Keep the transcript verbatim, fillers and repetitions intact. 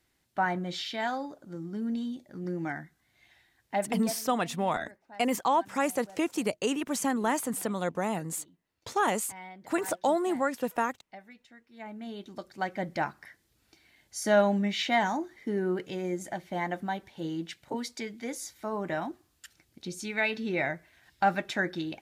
by Michelle the Looney Loomer. And so much more. And it's all priced at fifty to eighty percent less than similar brands. Plus, Quince only works with factories. Every turkey I made looked like a duck. So Michelle, who is a fan of my page, posted this photo that you see right here of a turkey.